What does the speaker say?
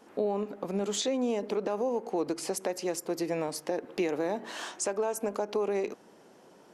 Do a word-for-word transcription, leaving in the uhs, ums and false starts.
Он в нарушении Трудового кодекса, статья сто девяносто первая, согласно которой